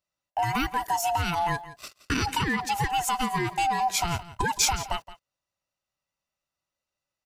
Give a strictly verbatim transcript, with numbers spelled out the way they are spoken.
Sarebbe così bello. Anche oggi Fabrizio Davanti non c'è. Ciao.